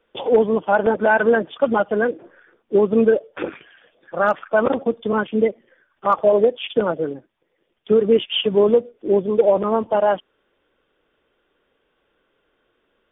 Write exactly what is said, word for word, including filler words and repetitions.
o'zini farzandlari bilan chiqib, masalan, o'zimni rafiqaman, xuddi mana shunday ahvolga tushdi masalan. to'rt besh kishi bo'lib, o'zimni onam ham tarash